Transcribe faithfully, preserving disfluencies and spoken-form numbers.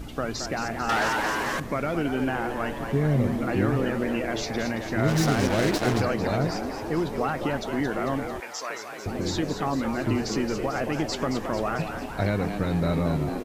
It's probably sky high. But other than that, like, yeah, I don't really have any estrogenic uh, side effects. I feel like it was, it was black. Yeah, it's weird. I don't know. It's like super common that dude sees it black. I think it's from the prolactin. I had a friend that um.